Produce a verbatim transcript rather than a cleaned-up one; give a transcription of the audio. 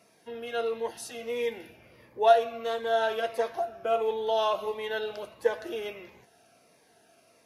من المحسنين وإنما يتقبل الله من المتقين.